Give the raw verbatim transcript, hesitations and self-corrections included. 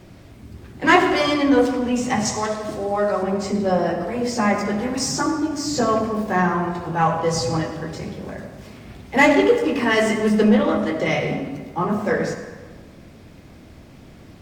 And I've been in those police escorts before, going to the gravesides, but there was something so profound about this one in particular. And I think it's because it was the middle of the day on a Thursday.